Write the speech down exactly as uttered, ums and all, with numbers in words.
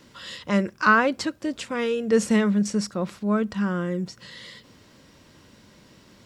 And I took the train to San Francisco four times.